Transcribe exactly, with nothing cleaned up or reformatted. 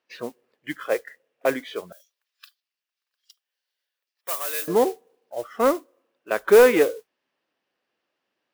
du Crec à Luc-sur-Mer. Parallèlement, enfin, l'accueil